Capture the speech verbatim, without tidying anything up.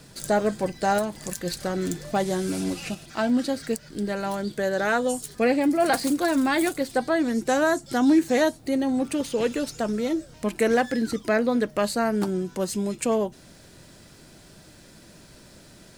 Está reportada porque están fallando mucho. Hay muchas que de lo empedrado. Por ejemplo, la cinco de mayo que está pavimentada está muy fea. Tiene muchos hoyos también. Porque es la principal donde pasan pues mucho